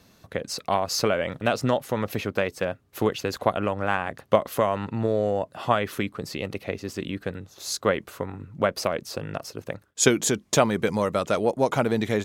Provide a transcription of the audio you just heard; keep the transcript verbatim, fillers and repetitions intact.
markets are slowing. And that's not from official data, for which there's quite a long lag, but from more high-frequency indicators that you can scrape from websites and that sort of thing. So, so tell me a bit more about that. What what kind of indicators